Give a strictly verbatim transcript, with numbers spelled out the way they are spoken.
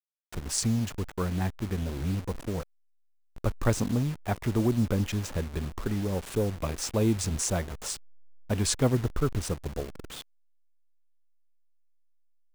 for the scenes which were enacted in the arena before it. But presently, after the wooden benches had been pretty well filled by slaves and Sagoths, I discovered the purpose of the boulders.